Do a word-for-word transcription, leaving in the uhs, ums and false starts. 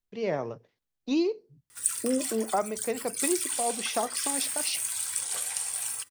sobre ela. E o, o, a mecânica principal do Chaco são as caixinhas.